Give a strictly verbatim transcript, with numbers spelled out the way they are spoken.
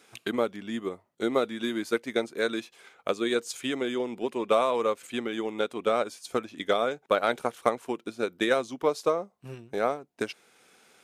Immer die Liebe, immer die Liebe. Ich sag dir ganz ehrlich, also jetzt vier Millionen brutto da oder vier Millionen netto da, ist jetzt völlig egal. Bei Eintracht Frankfurt ist er der Superstar, mhm. ja, der